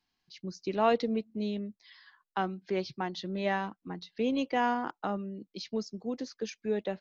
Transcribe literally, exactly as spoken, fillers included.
Ich muss die Leute mitnehmen, ähm, vielleicht manche mehr, manche weniger. Ähm, ich muss ein gutes Gespür dafür